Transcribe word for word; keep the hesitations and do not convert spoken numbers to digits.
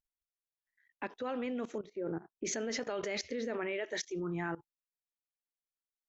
Actualment no funciona i s'han deixat els estris de manera testimonial.